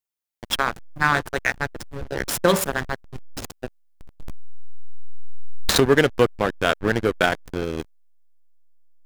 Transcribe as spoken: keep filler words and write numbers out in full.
job. Now it's like I have this other skill set I have to use. So we're going to bookmark that. We're going to go back to